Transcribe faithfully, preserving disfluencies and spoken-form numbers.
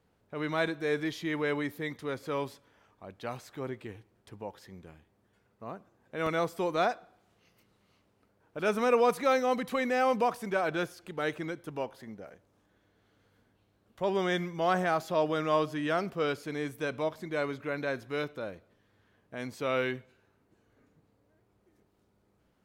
Have we made it there this year where we think to ourselves, I just got to get to Boxing Day, right? Anyone else thought that? It doesn't matter what's going on between now and Boxing Day, I'm just making it to Boxing Day. Problem in my household when I was a young person is that Boxing Day was Granddad's birthday. And so